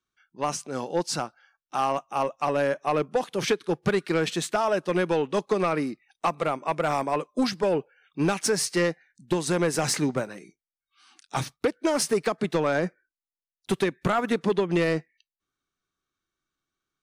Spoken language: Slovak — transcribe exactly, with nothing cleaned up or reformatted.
vlastného otca, ale, ale, ale Boh to všetko prikryl, ešte stále to nebol dokonalý Abram, Abraham, ale už bol na ceste do zeme zasľúbenej. A v pätnástej kapitole, toto je pravdepodobne